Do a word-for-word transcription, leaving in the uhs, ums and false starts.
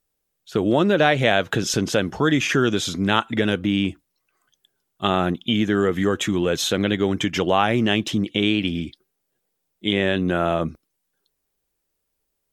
So one that I have, because since I'm pretty sure this is not going to be on either of your two lists, I'm going to go into July nineteen eighty in uh,